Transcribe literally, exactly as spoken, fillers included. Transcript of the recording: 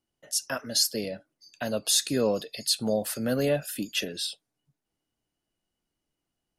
its atmosphere and obscured its more familiar features.